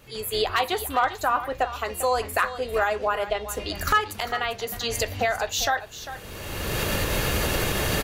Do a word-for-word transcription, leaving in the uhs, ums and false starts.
Easy. I just marked off with a pencil exactly where I wanted them to be cut, and then I just used a pair of sharp